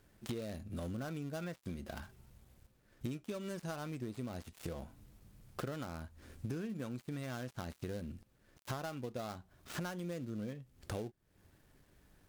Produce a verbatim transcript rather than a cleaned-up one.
이게 너무나 민감했습니다. 인기 없는 사람이 되지 마십시오. 그러나 늘 명심해야 할 사실은 사람보다 하나님의 눈을 더욱